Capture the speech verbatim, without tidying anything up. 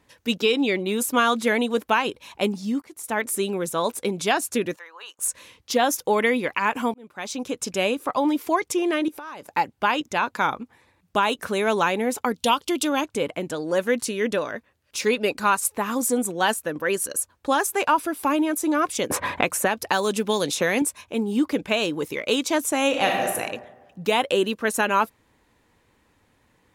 Begin your new smile journey with Byte, and you could start seeing results in just two to three weeks. Just order your at-home impression kit today for only fourteen ninety-five at byte dot com. Byte Clear aligners are doctor-directed and delivered to your door. Treatment costs thousands less than braces. Plus, they offer financing options, accept eligible insurance, and you can pay with your H S A F S A. Get eighty percent off